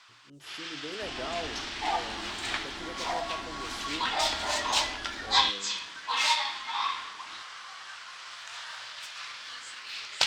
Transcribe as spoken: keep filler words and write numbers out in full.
um filme bem legal. É, eu queria comentar com você. É,